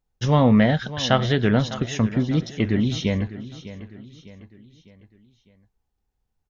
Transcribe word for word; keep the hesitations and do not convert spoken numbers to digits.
Adjoint au maire, chargé de l'instruction publique et de l'hygiène.